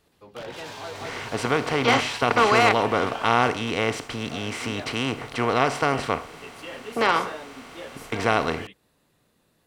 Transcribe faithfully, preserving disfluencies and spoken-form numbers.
It's about time yes, you started showing a little bit of R E S P E C T. Do you know what that stands for? No. Exactly.